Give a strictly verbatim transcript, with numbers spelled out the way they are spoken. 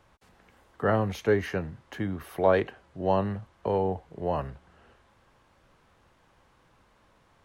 Ground station to Flight one oh one.